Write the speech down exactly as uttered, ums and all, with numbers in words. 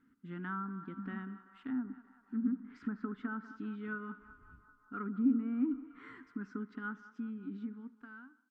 ženám, dětem, všem. Mhm. Jsme součástí, že jo, rodiny, jsme součástí života.